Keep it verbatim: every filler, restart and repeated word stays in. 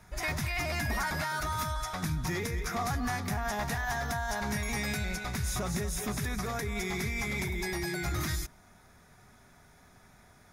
देखो न घरवा में सभे सुत गई।